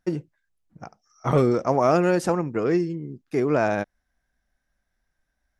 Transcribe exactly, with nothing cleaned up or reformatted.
Cái gì? Ừ, ông ở đó sáu năm rưỡi, kiểu là